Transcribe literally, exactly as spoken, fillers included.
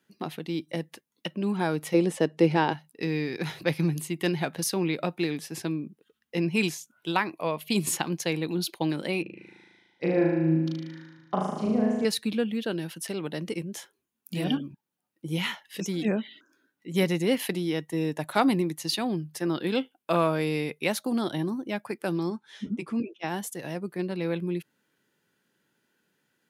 mig, fordi at, at nu har jeg jo italesat det her, øh, hvad kan man sige, den her personlige oplevelse, som en helt lang og fin samtale udsprunget af. Øhm, og jeg skylder lytterne at fortælle, hvordan det endte. Ja, øhm, ja fordi... Ja, det er det, fordi at, øh, der kom en invitation til noget øl, og øh, jeg skulle noget andet. Jeg kunne ikke være med. Mm. Det kunne min kæreste, og jeg begyndte at lave alt muligt.